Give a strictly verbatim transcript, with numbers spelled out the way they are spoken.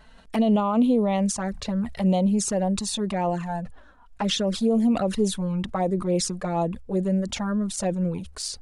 And anon he ransacked him, and then he said unto Sir Galahad, I shall heal him of his wound by the grace of God within the term of seven weeks.